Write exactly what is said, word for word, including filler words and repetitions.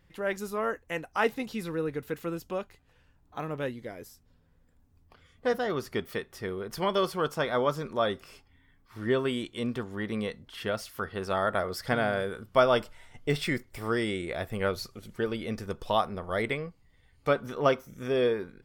Rags' art, and I think he's a really good fit for this book. I don't know about you guys. Yeah, I thought it was a good fit too. It's one of those where it's like I wasn't like really into reading it just for his art. I was kind of mm. by like issue three, I think I was really into the plot and the writing. But like the